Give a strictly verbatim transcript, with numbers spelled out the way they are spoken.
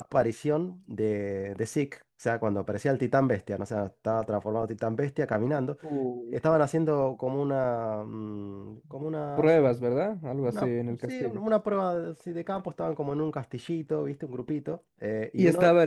aparición de, de Zeke, o sea, cuando aparecía el Titán Bestia, ¿no? O sea, estaba transformado en Titán Bestia caminando. Uh, Estaban haciendo como una, mm, como una, Pruebas, ¿verdad? Algo así una, en el sí, castillo. una prueba de, sí, de campo, estaban como en un castillito, ¿viste? Un grupito, eh, y Y uno, estaba